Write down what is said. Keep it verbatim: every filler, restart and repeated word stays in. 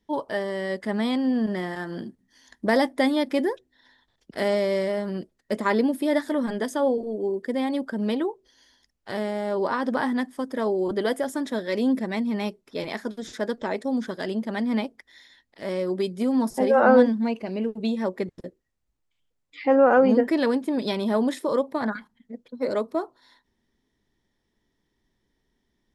آه كمان آم، بلد تانية كده، آم، اتعلموا فيها، دخلوا هندسة وكده يعني وكملوا. آه وقعدوا بقى هناك فترة، ودلوقتي أصلا شغالين كمان هناك، يعني أخدوا الشهادة بتاعتهم وشغالين كمان هناك. آه وبيديهم حلو مصاريف عموما قوي. إن هما يكملوا بيها وكده. حلو قوي ده. ممكن لو انت م- يعني هو مش في أوروبا، أنا عارفة إنك تروحي أوروبا.